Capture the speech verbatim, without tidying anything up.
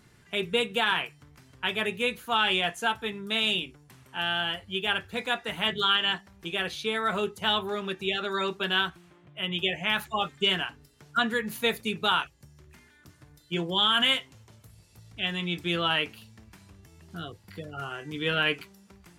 Hey, big guy, I got a gig for you. It's up in Maine. Uh, you got to pick up the headliner. You got to share a hotel room with the other opener, and you get half off dinner. one hundred fifty bucks. You want it? And then you'd be like, oh, God. And you'd be like,